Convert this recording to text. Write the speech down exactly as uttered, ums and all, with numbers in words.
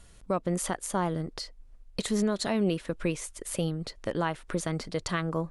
Robin sat silent. It was not only for priests, it seemed, that life presented a tangle.